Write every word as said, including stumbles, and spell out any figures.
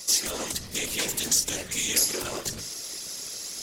Slide, ik heeft een stukje brood.